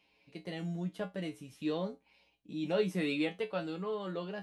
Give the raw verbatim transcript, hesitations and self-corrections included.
Hay que tener mucha precisión y no, y se divierte cuando uno logra